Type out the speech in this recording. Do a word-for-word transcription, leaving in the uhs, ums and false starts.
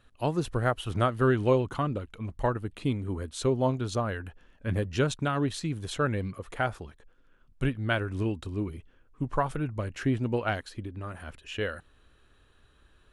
All this perhaps was not very loyal conduct on the part of a king who had so long desired, and had just now received the surname of Catholic, but it mattered little to Louis, who profited by treasonable acts he did not have to share.